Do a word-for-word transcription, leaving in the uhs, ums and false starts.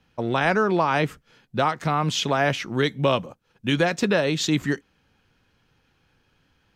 ladderlife.com slash Rick Bubba. Do that today. See if you're